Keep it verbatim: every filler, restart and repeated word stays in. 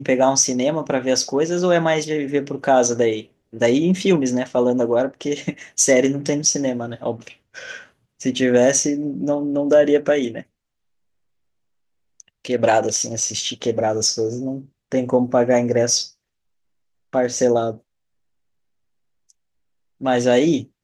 pegar um cinema para ver as coisas ou é mais de ver por casa daí? Daí em filmes, né? Falando agora, porque série não tem no cinema, né? Óbvio. Se tivesse, não, não daria para ir, né? Quebrado assim, assistir quebrado as coisas, não tem como pagar ingresso parcelado. Mas aí.